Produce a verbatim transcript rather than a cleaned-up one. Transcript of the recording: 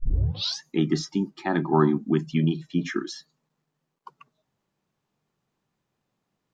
a distinct category with unique features.